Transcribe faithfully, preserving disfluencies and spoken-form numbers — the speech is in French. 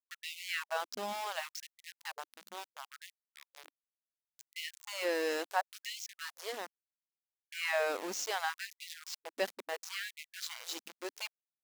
Il y a vingt ans, elle a accepté après vingt-deux ans, enfin bref, c'est assez, heu, rapide, on va dire et heu, aussi à l'inverse, j'ai aussi mon père qui m'a dit: «Ah mais moi j'ai j'ai dû voter»